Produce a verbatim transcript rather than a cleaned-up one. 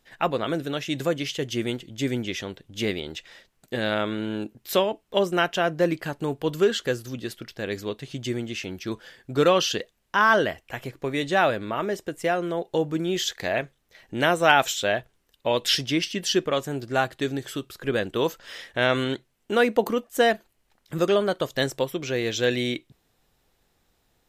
Abonament wynosi dwadzieścia dziewięć dziewięćdziesiąt dziewięć, co oznacza delikatną podwyżkę z dwudziestu czterech złotych i dziewięćdziesięciu groszy. Ale, tak jak powiedziałem, mamy specjalną obniżkę na zawsze o trzydzieści trzy procent dla aktywnych subskrybentów. No i pokrótce wygląda to w ten sposób, że jeżeli